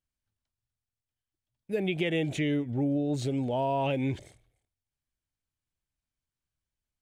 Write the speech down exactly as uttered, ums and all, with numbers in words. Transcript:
Then you get into rules and law and